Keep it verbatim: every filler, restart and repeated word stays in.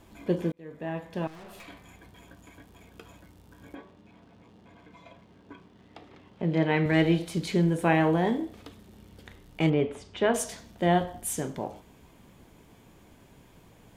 but that they're backed off. And then I'm ready to tune the violin, and it's just that simple.